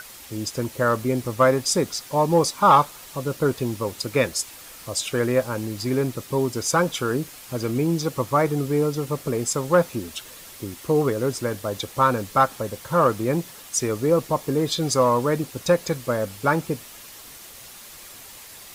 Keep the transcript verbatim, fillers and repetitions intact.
The Eastern Caribbean provided six, almost half of the thirteen votes against. Australia and New Zealand proposed a sanctuary as a means of providing whales with a place of refuge. The pro-whalers, led by Japan and backed by the Caribbean, say whale populations are already protected by a blanket